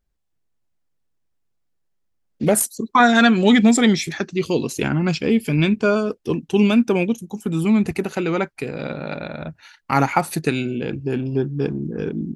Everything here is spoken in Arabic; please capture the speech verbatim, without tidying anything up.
بس بصراحة أنا من وجهة نظري مش في الحتة دي خالص. يعني أنا شايف إن أنت طول طول ما أنت موجود في الكومفورت زون، أنت كده خلي بالك آه، على حافة ال ال ال ال